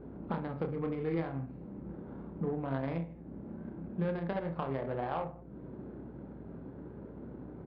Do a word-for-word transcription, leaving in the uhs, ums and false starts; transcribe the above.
อ่านหนังสือพิมพ์วันนี้หรือยังรู้ไหมเรื่องนั้นก็เป็นข่าวใหญ่ไปแล้ว